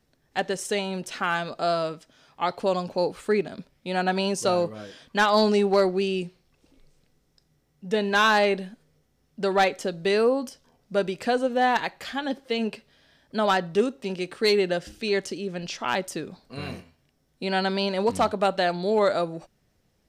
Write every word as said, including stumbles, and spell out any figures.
at the same time of our quote unquote freedom. You know what I mean? So right, right. not only were we denied the right to build, but because of that, I kind of think, no, I do think it created a fear to even try to. Mm. You know what I mean? And we'll mm. talk about that more of